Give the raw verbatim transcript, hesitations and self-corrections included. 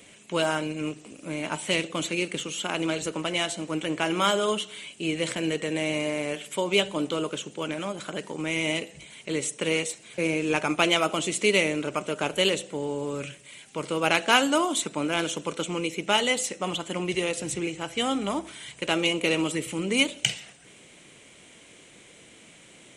puedan eh, hacer, conseguir que sus animales de compañía se encuentren calmados y dejen de tener fobia con todo lo que supone, ¿no? Dejar de comer, el estrés. Eh, la campaña va a consistir en reparto de carteles por, por todo Baracaldo, se pondrán los soportes municipales, vamos a hacer un vídeo de sensibilización, ¿no? Que también queremos difundir.